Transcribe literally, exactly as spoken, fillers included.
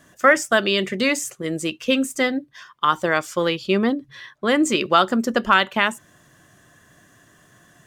First, let me introduce Lindsay Kingston, author of Fully Human. Lindsay, welcome to the podcast.